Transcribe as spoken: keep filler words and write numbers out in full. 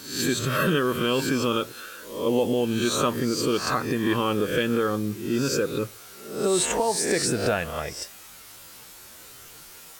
system and everything else is on it. A lot more than just something that's sort of tucked in behind the fender on the Interceptor. Those twelve sticks of dynamite.